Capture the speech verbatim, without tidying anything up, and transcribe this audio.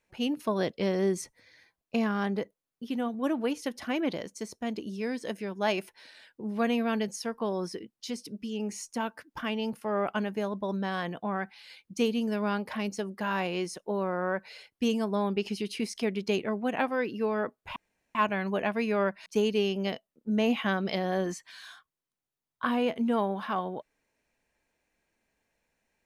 painful it is, and, you know, what a waste of time it is to spend years of your life running around in circles, just being stuck pining for unavailable men, or dating the wrong kinds of guys, or being alone because you're too scared to date, or whatever your pa- pattern, whatever your dating mayhem is. I know how